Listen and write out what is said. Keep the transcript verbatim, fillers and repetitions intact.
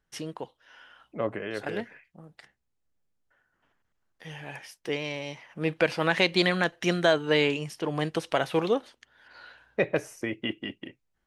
cinco. Ok, ok, ¿Sale? ok. Ok. Este, mi personaje tiene una tienda de instrumentos para zurdos. Sí.